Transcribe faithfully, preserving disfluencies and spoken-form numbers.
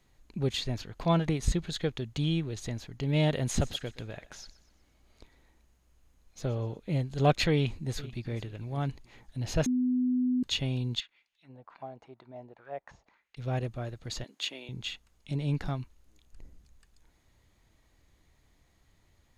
which stands for quantity, superscript of D, which stands for demand, and subscript of X. So in the luxury, this would be greater than one. A necessity change in the quantity demanded of X divided by the percent change in income.